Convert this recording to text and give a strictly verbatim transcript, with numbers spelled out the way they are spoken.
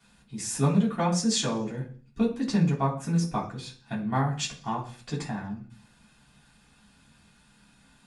He slung it across his shoulder, put the tinderbox in his pocket, and marched off to town.